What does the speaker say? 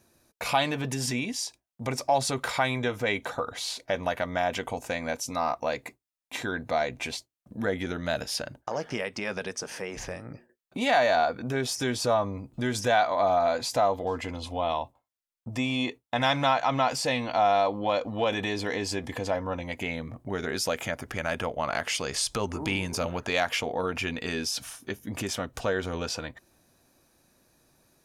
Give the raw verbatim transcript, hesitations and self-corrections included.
kind of a disease, but it's also kind of a curse and like a magical thing that's not like cured by just regular medicine. I like the idea that it's a fae thing. Yeah, yeah. There's there's um there's that uh style of origin as well. The and I'm not I'm not saying uh what what it is or is it because I'm running a game where there is lycanthropy and I don't want to actually spill the beans on what the actual origin is if in case my players are listening.